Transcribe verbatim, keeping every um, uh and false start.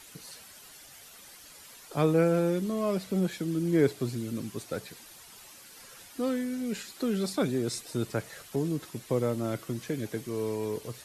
Ale, no, ale z pewnością nie jest pozytywną postacią. No i już to już w zasadzie jest tak powolutku pora na kończenie tego odcinka.